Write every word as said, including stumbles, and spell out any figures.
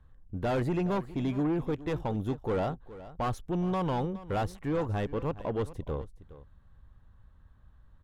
দাৰ্জিলিঙক শিলিগুৰিৰ সৈতে সংযোগ কৰা পঁচপন্ন নং ৰাষ্ট্ৰীয় ঘাইপথত অৱস্থিত।